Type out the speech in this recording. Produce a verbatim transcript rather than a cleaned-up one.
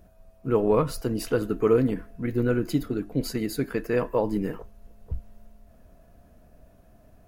Le roi, Stanislas de Pologne, lui donna le titre de conseiller secrétaire ordinaire.